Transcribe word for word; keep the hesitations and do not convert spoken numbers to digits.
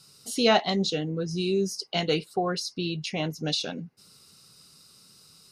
Lancia engine was used and a four-speed transmission.